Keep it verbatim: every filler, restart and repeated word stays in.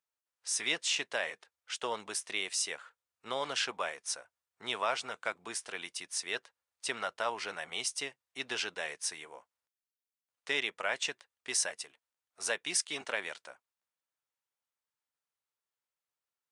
Свет считает, что он быстрее всех, но он ошибается. Неважно, как быстро летит свет, темнота уже на месте и дожидается его. Терри Пратчетт, писатель. Записки интроверта.